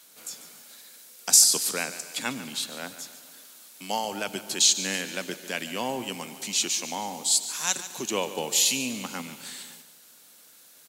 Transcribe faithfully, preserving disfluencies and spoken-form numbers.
از سفرت کم می شود. ما لب تشنه لب دریایمان پیش شماست، هر کجا باشیم هم